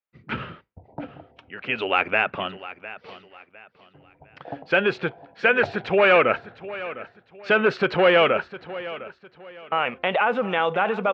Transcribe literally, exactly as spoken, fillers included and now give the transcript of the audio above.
Your kids will like that pun. Like that pun. Like that pun. Like that. Send this to send this to Toyota. Send this to Toyota. Send this to Toyota. Time. And as of now, that is about